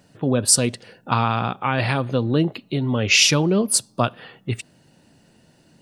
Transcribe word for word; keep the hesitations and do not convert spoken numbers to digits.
website. Uh, I have the link in my show notes, but if